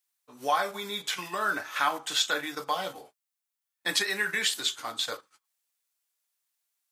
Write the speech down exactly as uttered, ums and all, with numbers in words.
why we need to learn how to study the Bible and to introduce this concept.